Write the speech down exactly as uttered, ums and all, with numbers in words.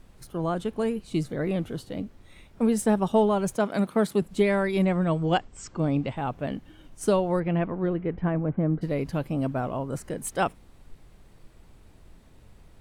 Astrologically, she's very interesting. And we just have a whole lot of stuff. And, of course, with J R, you never know what's going to happen. So we're going to have a really good time with him today talking about all this good stuff.